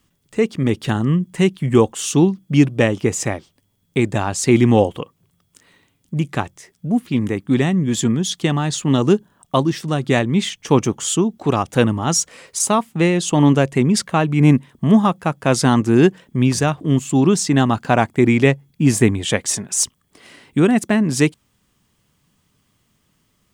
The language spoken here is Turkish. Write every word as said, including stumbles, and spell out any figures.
Tek mekan, tek yoksul bir belgesel. Eda Selimoğlu. Dikkat! Bu filmde gülen yüzümüz Kemal Sunal'ı alışılagelmiş çocuksu, kural tanımaz, saf ve sonunda temiz kalbinin muhakkak kazandığı mizah unsuru sinema karakteriyle izlemeyeceksiniz. Yönetmen Zeki